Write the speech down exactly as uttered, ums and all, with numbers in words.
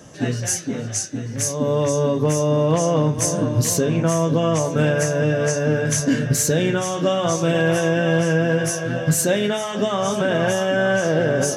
آقا حسین آقامه حسین آقامه حسین آقامه